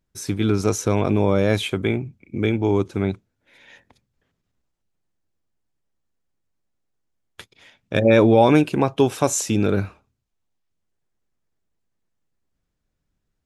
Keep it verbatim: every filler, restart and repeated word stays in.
Civilização lá no Oeste é bem, bem boa também. É O Homem que Matou Facínora.